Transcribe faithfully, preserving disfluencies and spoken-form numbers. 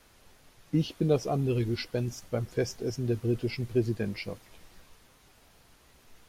Ich bin das andere Gespenst beim Festessen der britischen Präsidentschaft.